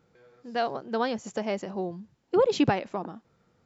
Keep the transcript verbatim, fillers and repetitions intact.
the the one your sister has at home eh where did she buy it from ah